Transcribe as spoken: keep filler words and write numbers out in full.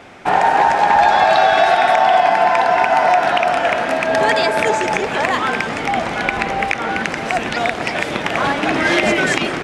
多点四十集合了。